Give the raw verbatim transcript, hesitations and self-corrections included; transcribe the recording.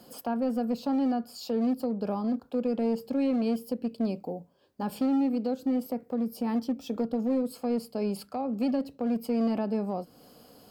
stawia zawieszony nad strzelnicą dron, który rejestruje miejsce pikniku. Na filmie widoczne jest, jak policjanci przygotowują swoje stoisko, widać policyjne radiowozy.